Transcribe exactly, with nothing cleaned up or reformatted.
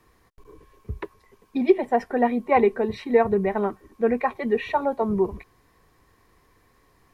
Il y fait sa scolarité à l'école Schiller de Berlin, dans le quartier de Charlottenburg.